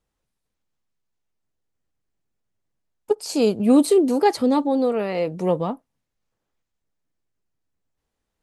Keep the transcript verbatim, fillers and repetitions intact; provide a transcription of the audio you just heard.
그치. 요즘 누가 전화번호를 물어봐?